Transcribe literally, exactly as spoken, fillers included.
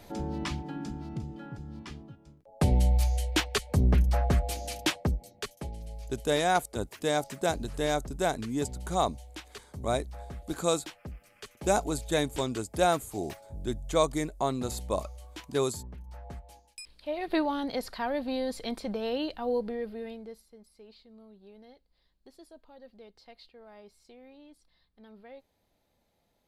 The day after, the day after that, and the day after that, and years to come, right? Because that was Jane Fonda's downfall, the jogging on the spot. There was... Hey everyone, it's Car Reviews, and today I will be reviewing this sensational unit. This is a part of their texturized series, and I'm very...